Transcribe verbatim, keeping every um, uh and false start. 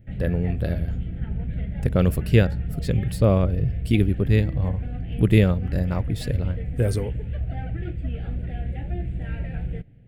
der er nogen, der, der gør noget forkert, for eksempel, så øh, kigger vi på det og vurderer, om der er en afgiftssag eller ej. Det er så.